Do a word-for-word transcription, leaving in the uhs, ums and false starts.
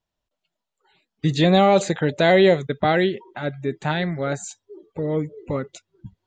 The general secretary of the party at the time was Pol Pot.